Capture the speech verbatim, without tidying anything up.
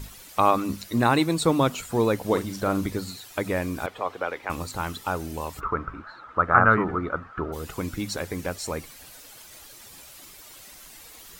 Um, not even so much for like what he's done, because again, I've talked about it countless times. I love Twin Peaks. Like I, I absolutely adore Twin Peaks. I think that's like